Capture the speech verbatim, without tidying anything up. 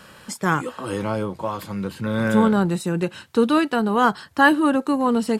した。いや、偉いお母さんですね。そうなんですよ。で、届いたのは台風ろく号の接